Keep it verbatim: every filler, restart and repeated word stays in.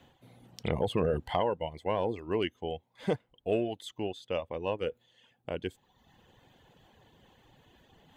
And also our power bonds. Wow, those are really cool. Old school stuff. I love it. Uh,